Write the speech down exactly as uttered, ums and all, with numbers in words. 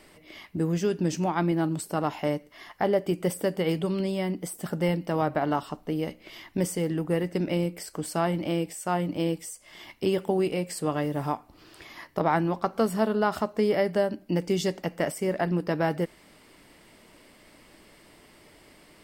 بوجود مجموعة من المصطلحات التي تستدعي ضمنيا استخدام توابع لا خطية مثل لوغاريتم إكس، كوساين إكس، ساين إكس، إي قوي إكس وغيرها. طبعا وقد تظهر اللا خطية أيضا نتيجة التأثير المتبادل